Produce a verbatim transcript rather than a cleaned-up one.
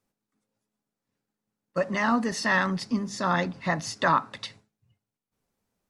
But now the sounds inside have stopped.